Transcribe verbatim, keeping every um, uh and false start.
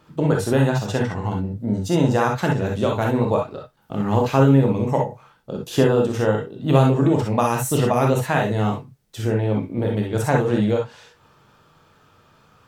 东北随便一家小县城哈，你你进一家看起来比较干净的馆子，呃，然后它的那个门口，呃，贴的就是一般都是六乘八、四十八个菜那样，就是那个每每一个菜都是一个。